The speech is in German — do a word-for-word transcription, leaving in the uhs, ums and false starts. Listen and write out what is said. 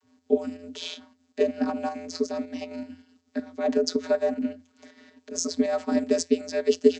und in anderen Zusammenhängen äh, weiter zu verwenden. Das ist mir vor allem deswegen sehr wichtig,